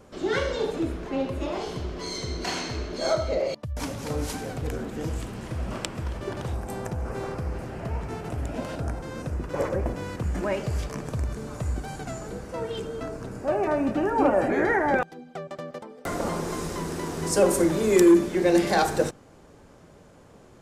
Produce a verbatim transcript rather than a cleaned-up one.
Can I meet this princess? Okay. Wait. Hey, how you doing? Girl. So for you, you're going to have to